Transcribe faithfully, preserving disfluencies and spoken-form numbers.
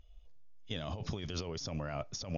you know, hopefully there's always somewhere out, someone